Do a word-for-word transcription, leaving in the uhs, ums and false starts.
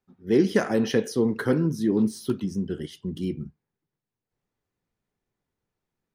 Welche Einschätzung können Sie uns zu diesen Berichten geben?